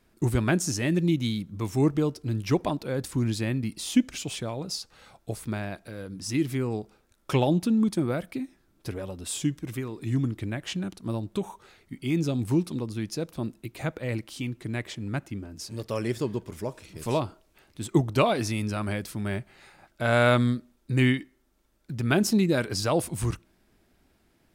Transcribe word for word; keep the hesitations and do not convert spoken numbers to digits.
Hoeveel mensen zijn er niet die bijvoorbeeld een job aan het uitvoeren zijn die super sociaal is, of met uh, zeer veel klanten moeten werken, terwijl je superveel human connection hebt, maar dan toch je eenzaam voelt omdat je zoiets hebt van ik heb eigenlijk geen connection met die mensen. Omdat dat leeft op de oppervlakkigheid. Voilà. Dus ook dat is eenzaamheid voor mij. Um, nu, de mensen die daar zelf voor